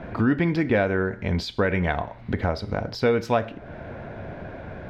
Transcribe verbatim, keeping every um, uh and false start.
grouping together and spreading out because of that. So it's like